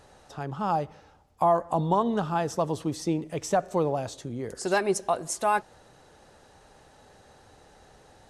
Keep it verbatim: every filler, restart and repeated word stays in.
time high are among the highest levels we've seen except for the last two years. So that means uh, stock